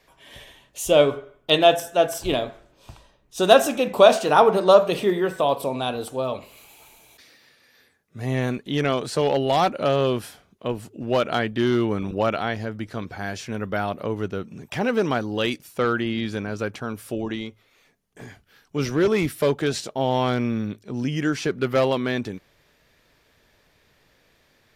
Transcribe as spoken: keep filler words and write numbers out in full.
So, and that's, that's, you know, so that's a good question. I would love to hear your thoughts on that as well. Man, you know, so a lot of, of what I do and what I have become passionate about over the kind of in my late thirties and as I turned forty was really focused on leadership development and